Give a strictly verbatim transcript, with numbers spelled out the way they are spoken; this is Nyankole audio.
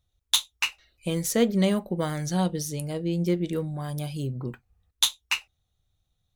Ensi egi n'ey'okubanza aha bizinga bingi ebiri omu mwanya ahaiguru.